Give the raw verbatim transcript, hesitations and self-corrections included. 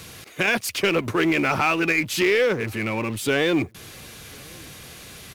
That's gonna bring in a holiday cheer, if you know what I'm saying.